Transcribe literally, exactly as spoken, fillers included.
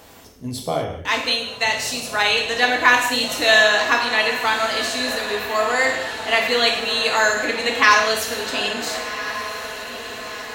Inspired. I think that she's right. The Democrats need to have a united front on issues and move forward. And I feel like we are going to be the catalyst for the change.